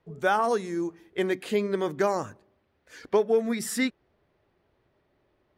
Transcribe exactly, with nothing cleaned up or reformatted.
value in the kingdom of God. But when we seek